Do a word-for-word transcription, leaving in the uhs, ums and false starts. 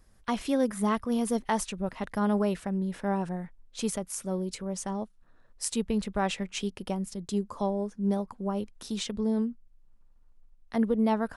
I feel exactly as if Esterbrook had gone away from me forever, she said slowly to herself, stooping to brush her cheek against a dew-cold, milk-white Keisha bloom, and would never